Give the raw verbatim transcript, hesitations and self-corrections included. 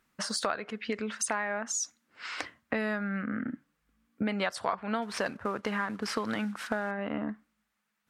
så stort et kapitel for sig også. Øhm, men jeg tror hundrede procent på, at det har en betydning for, øh,